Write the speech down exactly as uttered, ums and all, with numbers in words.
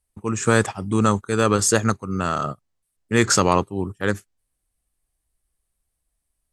كل شويه يتحدونا وكده، بس احنا كنا بنكسب على طول، مش عارف.